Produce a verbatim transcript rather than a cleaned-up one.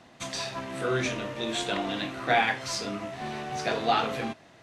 version of bluestone, and it cracks, and it's got a lot of